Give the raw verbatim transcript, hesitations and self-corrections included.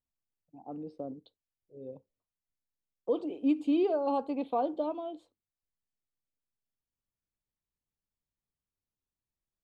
Ja, amüsant. Ja. Und E T. äh, hat dir gefallen damals?